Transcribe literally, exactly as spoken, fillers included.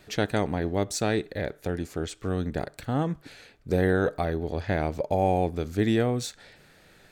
Check out my website at thirty first brewing dot com. There I will have all the videos